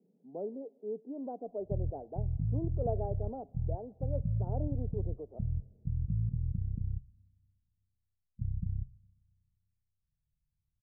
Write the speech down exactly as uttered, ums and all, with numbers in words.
मैले एटीएमबाट पैसा निकाल्दा शुल्क लगाएकामा ब्याङ्कसँग साह्रै रिस उठेको छ।